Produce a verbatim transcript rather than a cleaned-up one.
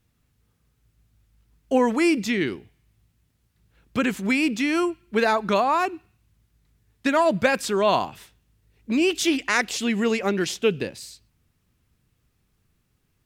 Or we do. But if we do without God, then all bets are off. Nietzsche actually really understood this.